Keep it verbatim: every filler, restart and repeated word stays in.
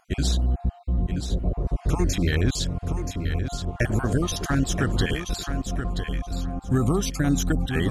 is, is, protease, protease, and reverse transcriptase, transcriptase, reverse transcriptase.